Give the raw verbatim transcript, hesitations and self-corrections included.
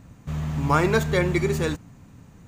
minus ten degree Celsius